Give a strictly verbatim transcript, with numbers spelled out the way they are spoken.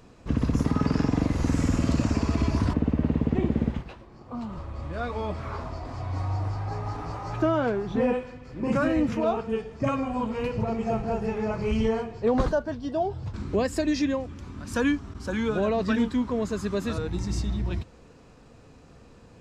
Bien gros. Putain, j'ai quand même une fois. Pour la mise en place de la grille. Et on m'a tapé le guidon. Ouais, salut Julien. Salut. Salut. Bon euh, alors dis-nous tout, comment ça s'est passé euh, les essais libres.